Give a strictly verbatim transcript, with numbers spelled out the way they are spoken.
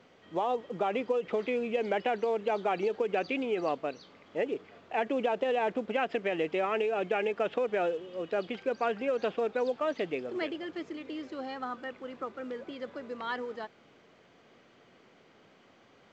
वहाँ गाड़ी कोई छोटी हुई है मेटाडोर या गाड़ियाँ कोई जाती नहीं है वहाँ पर, है जी। ऑटो जाते हैं, ऑटो पचास रुपया लेते हैं, आने जाने का सौ रुपया होता है, किसके पास नहीं होता सौ रुपया वो कहाँ से देगा। तो मेडिकल फैसिलिटीज़ जो है वहाँ पर पूरी प्रॉपर मिलती है जब कोई बीमार हो जाए।